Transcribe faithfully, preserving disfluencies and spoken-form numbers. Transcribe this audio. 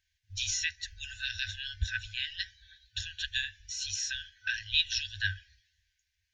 dix-sept boulevard Armand Praviel, trente-deux, six cents à L'Isle-Jourdain.